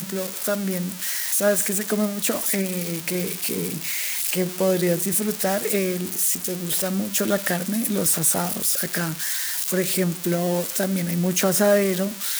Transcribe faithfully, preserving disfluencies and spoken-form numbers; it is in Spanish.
también, sabes que se come mucho, eh, que, que, que podrías disfrutar, eh, si te gusta mucho la carne, los asados. Acá, por ejemplo, también hay mucho asadero